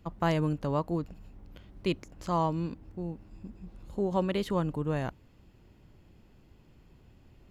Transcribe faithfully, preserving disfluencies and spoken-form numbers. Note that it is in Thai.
ออกไปอะมึงแต่ว่ากูติดซ้อมกูครูเขาไม่ได้ชวนกูด้วยอะ